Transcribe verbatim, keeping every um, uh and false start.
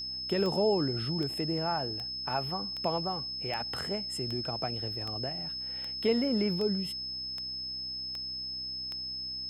Quel rôle joue le fédéral avant, pendant et après ces deux campagnes référendaires? Quelle est l'évolution